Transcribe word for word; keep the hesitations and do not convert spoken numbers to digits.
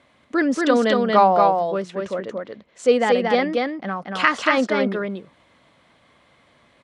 Brimstone, Brimstone and gall, gall voice, voice retorted. retorted. Say that, Say again, that again, and I'll, and I'll cast, cast anger, anger in you.